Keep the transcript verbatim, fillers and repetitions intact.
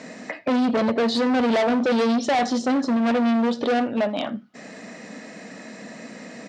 Egiten eta zuzendari laguntzaile gisa hasi zen zinemaren industrian lanean.